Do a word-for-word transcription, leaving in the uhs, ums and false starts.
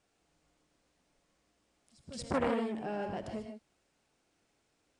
Just put it in uh, that type.